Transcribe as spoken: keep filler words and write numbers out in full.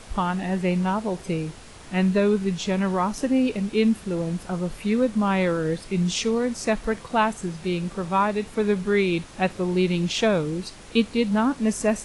upon as a novelty, and though the generosity and influence of a few admirers ensured separate classes being provided for the breed at the leading shows, it did not necessitate